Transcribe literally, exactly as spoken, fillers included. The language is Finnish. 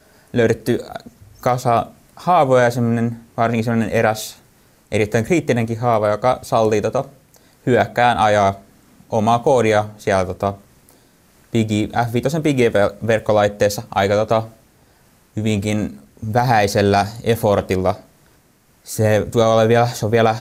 löydetty kasa haavoja ja semmoinen, varsinkin semmoinen eräs erittäin kriittinenkin haava, joka sallii tota, hyökkään ajaa omaa koodia siellä tota, F viisi Biggie-verkkolaitteessa aika tota, hyvinkin vähäisellä effortilla. Se, tuo vielä, se on vielä